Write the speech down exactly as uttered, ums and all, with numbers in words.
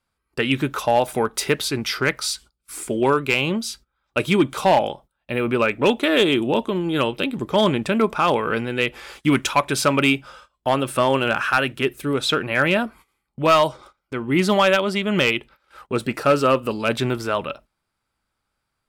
that you could call for tips and tricks for games. Like, you would call, and it would be like, okay, welcome, you know, thank you for calling Nintendo Power. And then they, you would talk to somebody on the phone about how to get through a certain area. Well, the reason why that was even made was because of The Legend of Zelda.